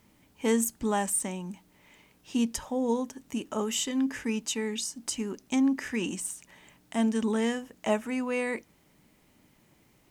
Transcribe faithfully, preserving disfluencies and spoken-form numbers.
His blessing. He told the ocean creatures to increase and live everywhere.